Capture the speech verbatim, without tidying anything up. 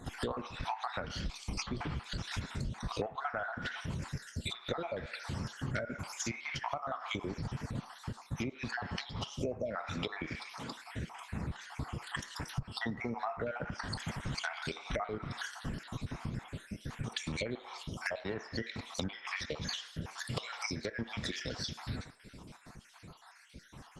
Don't forget coconut, garlic, and each one of you is coconut tree. Thinking water and garlic, very digestive nutrition, very nutritious.